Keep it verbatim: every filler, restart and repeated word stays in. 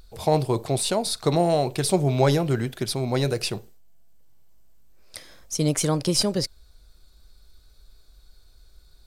prendre conscience, comment, quels sont vos moyens de lutte, quels sont vos moyens d'action ? C'est une excellente question parce que